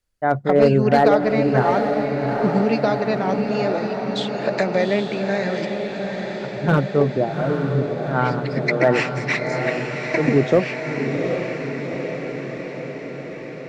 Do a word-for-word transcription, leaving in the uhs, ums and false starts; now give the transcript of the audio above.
या अबे फिर यूरिक आगरे वैलेंटीना। नाल यूरिक आगरे नाल नहीं है भाई, वैलेंटीना है भाई। हाँ तो क्या भाई। हाँ चलो वेल, तुम पूछो।